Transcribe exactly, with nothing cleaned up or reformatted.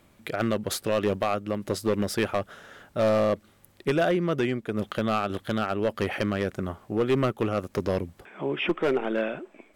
عندنا بأستراليا بعد لم تصدر نصيحة. آه إلى أي مدى يمكن القناع القناع الواقي حمايتنا، ولما كل هذا التضارب؟ شكرا على